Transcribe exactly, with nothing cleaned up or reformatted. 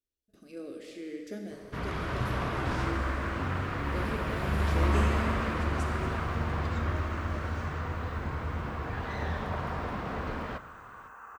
朋友是专门对